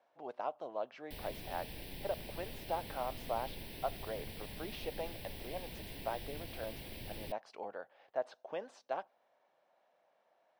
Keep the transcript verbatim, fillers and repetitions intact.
but without the luxury price tag. Hit up quince.com slash upgrade for free shipping and three sixty-five day returns on your next order. That's quince dot com.